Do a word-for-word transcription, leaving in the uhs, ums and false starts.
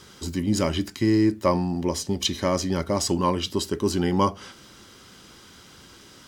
pozitivní zážitky, tam vlastně přichází nějaká sounáležitost jako s jinýma